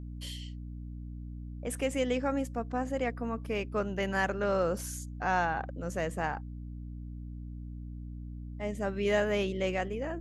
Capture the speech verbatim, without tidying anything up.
Es que si elijo a mis papás sería como que condenarlos a, no sé, esa, a esa vida de ilegalidad.